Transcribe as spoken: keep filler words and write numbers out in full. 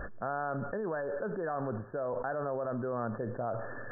Um, anyway, let's get on with the show. I don't know what I'm doing on TikTok.